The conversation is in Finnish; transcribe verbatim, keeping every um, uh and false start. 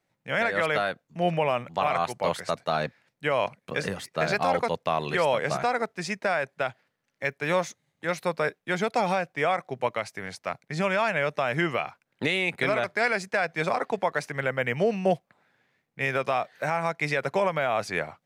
Joo, meilläkin oli mummolan arkkupakkasta. Tai joo, ja jostain ja se autotallista. Joo, tai... ja se tarkoitti sitä, että, että jos, jos, tota, jos jotain haettiin arkkupakastimista, niin se oli aina jotain hyvää. Niin, kyllä. Se tarkoitti aina sitä, että jos arkkupakastimille meni mummu, niin tota, hän haki sieltä kolmea asiaa.